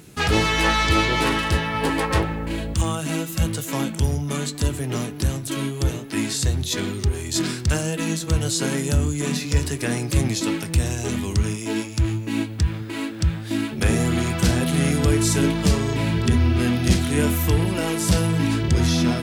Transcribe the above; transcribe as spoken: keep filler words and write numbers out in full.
I have had to fight almost every night down throughout these centuries. That is when I say, oh yes, yet again, can you stop the cavalry? Mary Bradley waits at home in the nuclear fallout zone. Wish I